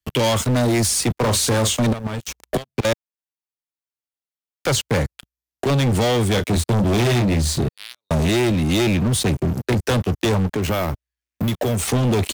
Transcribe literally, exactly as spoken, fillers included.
torna esse processo ainda mais complexo. Aspecto. Quando envolve a questão do eles, ele, ele, não sei, tem tanto termo que eu já me confundo aqui.